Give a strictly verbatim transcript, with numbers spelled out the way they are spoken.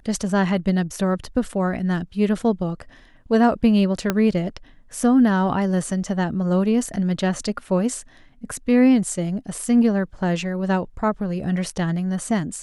Just as I had been absorbed before in that beautiful book, without being able to read it, so now I listened to that melodious and majestic voice, experiencing a singular pleasure without properly understanding the sense.